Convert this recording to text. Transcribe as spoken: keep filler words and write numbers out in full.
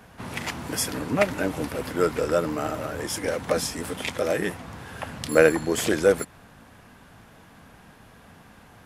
Mais c'est normal, un compatriote d'Adalma, il se garde pas s'il faut tout travailler. Mais la libération,